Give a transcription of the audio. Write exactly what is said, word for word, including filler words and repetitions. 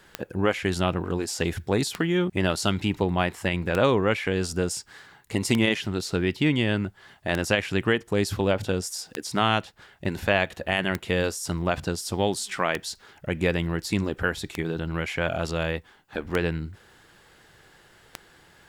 Russia is not a really safe place for you. You know, some people might think that, oh, Russia is this continuation of the Soviet Union, and it's actually a great place for leftists. It's not. In fact, anarchists and leftists of all stripes are getting routinely persecuted in Russia, as I have written.